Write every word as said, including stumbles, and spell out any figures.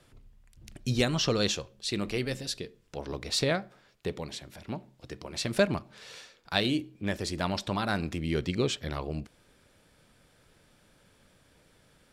Y ya no solo eso, sino que hay veces que, por lo que sea, te pones enfermo o te pones enferma. Ahí necesitamos tomar antibióticos en algún punto.